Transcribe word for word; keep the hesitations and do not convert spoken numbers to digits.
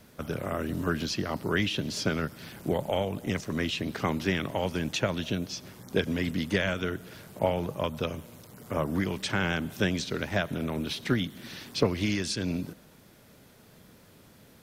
Our Emergency Operations Center, where all information comes in, all the intelligence that may be gathered, all of the uh, real-time things that are happening on the street. So he is in